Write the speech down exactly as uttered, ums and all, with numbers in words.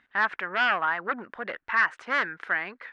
After all, I wouldn't put it past him, Frank.